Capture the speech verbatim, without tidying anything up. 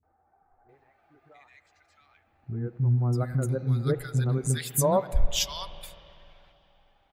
So, jetzt nochmal Lacazette in sechzehn mit dem Short.